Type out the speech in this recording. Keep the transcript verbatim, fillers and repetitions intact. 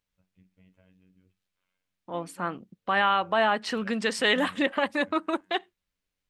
gitmeyi tercih ediyoruz. O sen baya baya çılgınca şeyler yani.